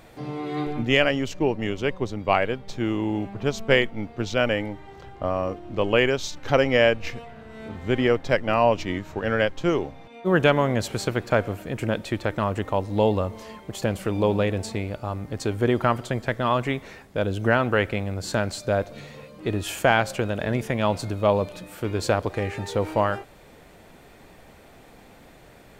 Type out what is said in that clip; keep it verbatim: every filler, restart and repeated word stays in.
The N I U School of Music was invited to participate in presenting uh, the latest cutting-edge video technology for Internet two. We were demoing a specific type of Internet two technology called LoLa, which stands for low latency. Um, it's a video conferencing technology that is groundbreaking in the sense that it is faster than anything else developed for this application so far.